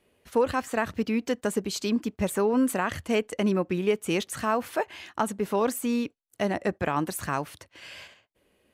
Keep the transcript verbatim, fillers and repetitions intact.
Vorkaufsrecht bedeutet, dass eine bestimmte Person das Recht hat, eine Immobilie zuerst zu kaufen, also bevor sie eine, jemand anderes kauft.